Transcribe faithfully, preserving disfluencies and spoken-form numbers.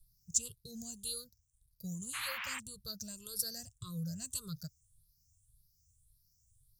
जर उमो दिवन कोणूय येवकार दिवपाक लागलो जाल्यार आवडना तें म्हाका.